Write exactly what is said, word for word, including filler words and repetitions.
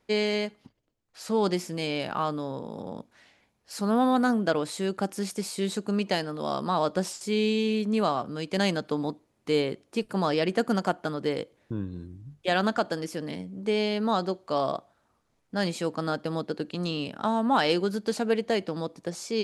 で、そうですね。あの、そのままなんだろう、就活して就職みたいなのは、まあ私には向いてないなと思って、っていうかまあやりたくなかったので、うん。やらなかったんですよね。で、まあどっか何しようかなって思った時に、ああまあ英語ずっと喋りたいと思ってたし、